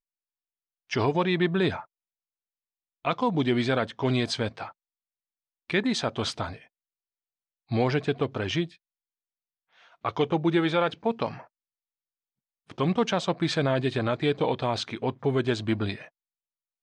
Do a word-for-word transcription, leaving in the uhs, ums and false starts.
Čo hovorí Biblia? Ako bude vyzerať koniec sveta? Kedy sa to stane? Môžete to prežiť? Ako to bude vyzerať potom? V tomto časopise nájdete na tieto otázky odpovede z Biblie.